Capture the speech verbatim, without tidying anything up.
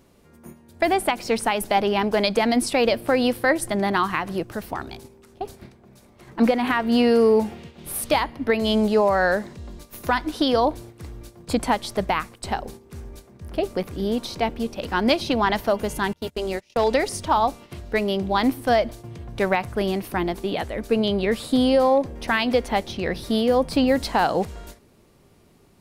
For this exercise, Betty, I'm going to demonstrate it for you first, and then I'll have you perform it. Okay? I'm going to have you step, bringing your front heel to touch the back toe. Okay, with each step you take. On this, you want to focus on keeping your shoulders tall, bringing one foot directly in front of the other, bringing your heel, trying to touch your heel to your toe,